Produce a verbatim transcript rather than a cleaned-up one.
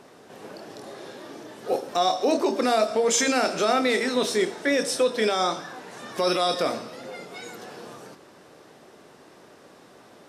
A ukupna površina džamije iznosi petsto kvadrata.